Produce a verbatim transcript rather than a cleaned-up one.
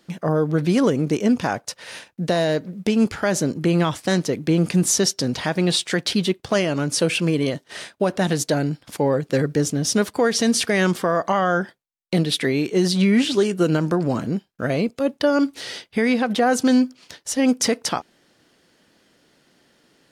or revealing the impact, that being present, being authentic, being consistent, having a strategic plan on social media, what that has done for their business. And of course, Instagram for our industry is usually the number one, right? But um, here you have Jasmine saying TikTok.